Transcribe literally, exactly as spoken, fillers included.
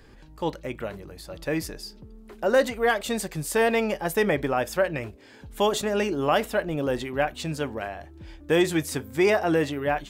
called agranulocytosis. Allergic reactions are concerning as they may be life-threatening. Fortunately, life-threatening allergic reactions are rare. Those with severe allergic reactions